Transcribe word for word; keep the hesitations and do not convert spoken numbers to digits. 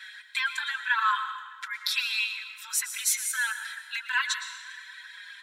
Tenta lembrar algo, porque você precisa lembrar de...